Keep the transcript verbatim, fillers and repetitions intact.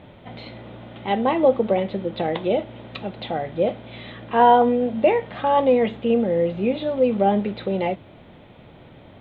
At my local branch of the Target, of Target, um, their Conair steamers usually run between, I